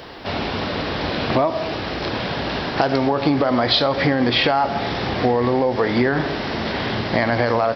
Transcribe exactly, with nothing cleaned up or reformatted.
Well, I've been working by myself here in the shop for a little over a year, and I've had a lot of